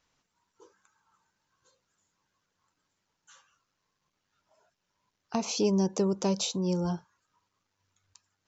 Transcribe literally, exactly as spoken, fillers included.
афина ты уточнила